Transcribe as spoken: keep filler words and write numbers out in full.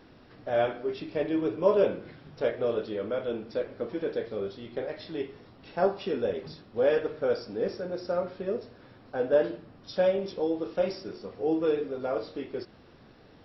uh, which you can do with modern technology or modern te computer technology. You can actually calculate where the person is in the sound field and then change all the faces of all the, the loudspeakers.